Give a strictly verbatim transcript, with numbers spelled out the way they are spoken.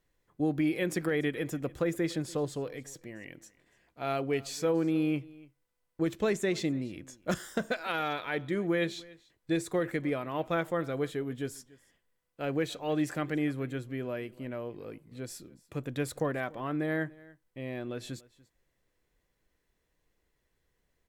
will be integrated into the PlayStation Social experience, uh, which Sony, which PlayStation needs. uh, I do wish Discord could be on all platforms. I wish it would just, I wish all these companies would just be like, you know, like just put the Discord app on there and let's just